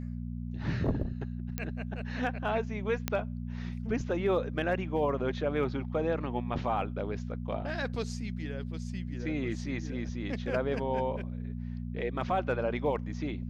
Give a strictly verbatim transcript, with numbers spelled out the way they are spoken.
Ah sì, questa, questa io me la ricordo, ce l'avevo sul quaderno con Mafalda, questa qua. Eh, è possibile, è possibile. Sì, è possibile. sì, sì, sì, ce l'avevo. Eh, Mafalda te la ricordi? Sì.